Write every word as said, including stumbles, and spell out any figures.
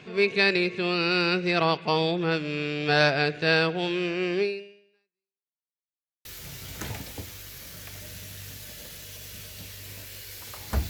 بك لتنذر قوما ما أتاهم من